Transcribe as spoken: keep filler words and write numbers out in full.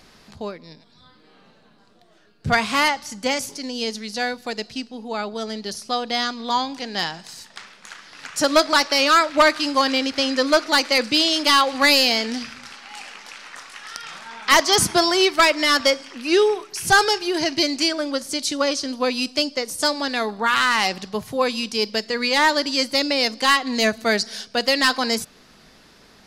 important. Perhaps destiny is reserved for the people who are willing to slow down long enough to look like they aren't working on anything, to look like they're being outran. I just believe right now that you, some of you have been dealing with situations where you think that someone arrived before you did, but the reality is they may have gotten there first, but they're not going to